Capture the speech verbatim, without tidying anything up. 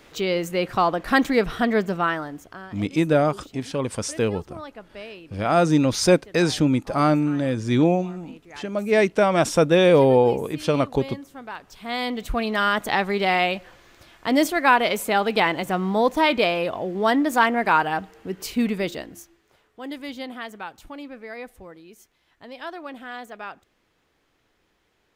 they call the country of hundreds of islands. מאידך אי אפשר לפסטר אותה. ואז היא נושאת איזשהו מטען זיהום שמגיע איתה מהשדה או אי אפשר לנקות אותה. From about ten to twenty knots every day. And this regatta is sailed again as a multi-day, one design regatta with two divisions. One division has about twenty Bavaria forties, and the other one has about